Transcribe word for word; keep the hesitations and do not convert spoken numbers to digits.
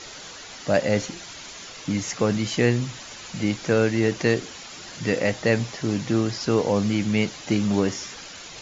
But as his condition deteriorated, the attempt to do so only made things worse.